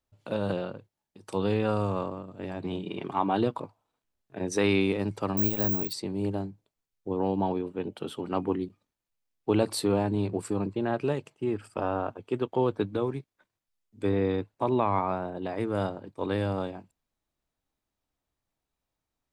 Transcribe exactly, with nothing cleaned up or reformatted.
آه، إيطالية، يعني عمالقة، آه، زي إنتر ميلان وإي سي ميلان وروما ويوفنتوس ونابولي ولاتسيو يعني وفيورنتينا، هتلاقي كتير. فأكيد قوة الدوري بتطلع آه، لعيبة إيطالية يعني.